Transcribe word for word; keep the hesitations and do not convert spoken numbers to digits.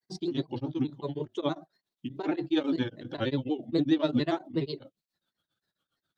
hegazkinak osaturiko multzoa ipar-ekialde eta hego-mendebaldera begira.